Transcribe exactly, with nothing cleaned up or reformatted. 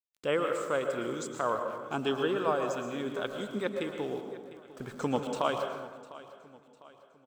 They were afraid to lose power, and they realized and knew that you can get people to become uptight